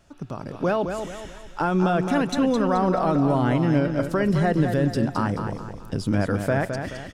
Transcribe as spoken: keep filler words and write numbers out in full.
About it. Well, I'm uh, kind of tooling around online, and a, a friend had an event in Iowa, as a matter of fact.